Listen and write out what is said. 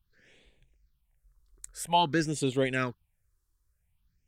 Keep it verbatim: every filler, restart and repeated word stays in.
Small businesses right now